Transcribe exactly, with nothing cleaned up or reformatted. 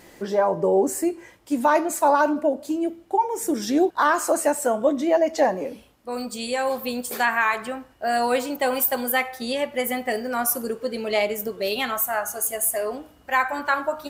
o Gel Doce, que vai nos falar um pouquinho como surgiu a associação. Bom dia, Letiane. Bom dia, ouvintes da rádio. Uh, hoje, então, estamos aqui representando o nosso grupo de Mulheres do Bem, a nossa associação, para contar um pouquinho